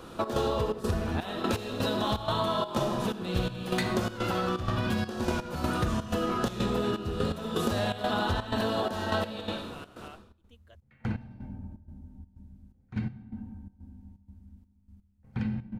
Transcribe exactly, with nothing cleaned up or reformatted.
and give them all to me. You lose their mind, oh, how you tiket.